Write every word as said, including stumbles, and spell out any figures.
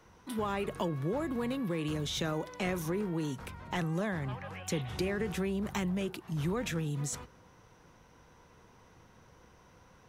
Wide award-winning radio show every week and learn to dare to dream and make your dreams